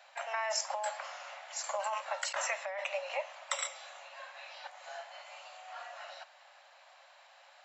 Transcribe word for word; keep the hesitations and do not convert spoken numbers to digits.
अपना इसको इसको हम अच्छे से फेंट लेंगे।